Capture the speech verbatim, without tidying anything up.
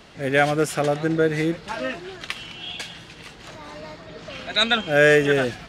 এই যে আমাদের সালাউদ্দিন ভাইয়ের হিট, এই যে